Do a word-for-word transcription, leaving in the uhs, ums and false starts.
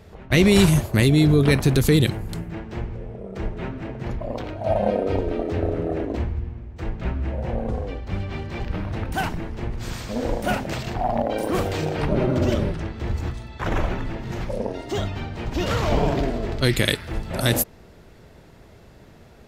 Maybe, maybe we'll get to defeat him. Okay, I th